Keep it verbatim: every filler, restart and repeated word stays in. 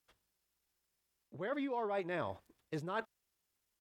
wherever you are right now is not